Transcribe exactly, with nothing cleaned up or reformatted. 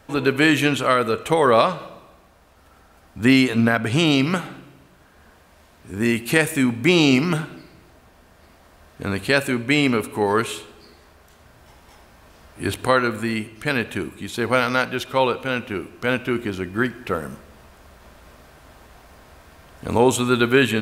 The divisions are the Torah, the Nabhim, the Kethubim, and the Kethubim, of course, is part of the Pentateuch. You say, why not just call it Pentateuch? Pentateuch is a Greek term. And those are the divisions.